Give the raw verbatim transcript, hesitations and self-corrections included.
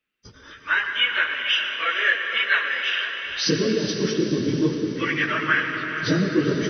صدای از پشت دوربین گفت: برو کنار مرد. زن گذارش